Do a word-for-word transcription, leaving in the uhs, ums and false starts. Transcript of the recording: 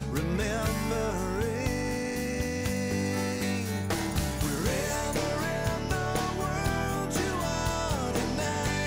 remembering.